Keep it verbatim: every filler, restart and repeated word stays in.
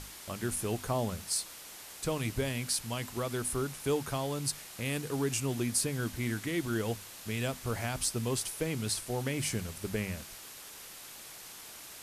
under Phil Collins. Tony Banks, Mike Rutherford, Phil Collins, and original lead singer Peter Gabriel made up perhaps the most famous formation of the band.